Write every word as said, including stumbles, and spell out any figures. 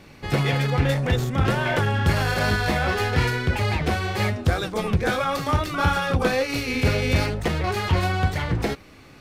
If you can make me smile, telephone girl, I'm on my way.